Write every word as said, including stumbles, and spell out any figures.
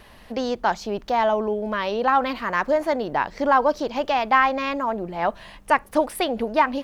ดีต่อชีวิตแกเรารู้ไหมเราในฐานะเพื่อนสนิทอะคือเราก็คิดให้แกได้แน่นอนอยู่แล้วจากทุกสิ่งทุกอย่างที่